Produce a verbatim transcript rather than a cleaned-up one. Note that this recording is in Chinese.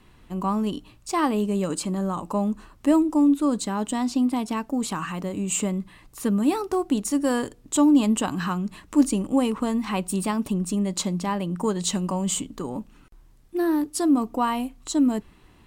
阳光里嫁了一个有钱的老公，不用工作，只要专心在家顾小孩的玉轩，怎么样都比这个中年转行，不仅未婚还即将停经的陈嘉玲过得成功许多。那这么乖，这么